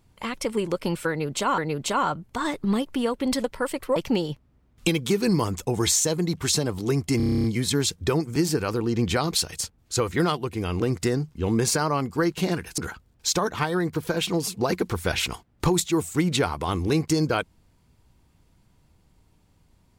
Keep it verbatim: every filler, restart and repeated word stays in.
actively looking for a new job, or new job, but might be open to the perfect role, like me. In a given month, over seventy percent of LinkedIn users don't visit other leading job sites. So if you're not looking on LinkedIn, you'll miss out on great candidates. Start hiring professionals like a professional. Post your free job on LinkedIn.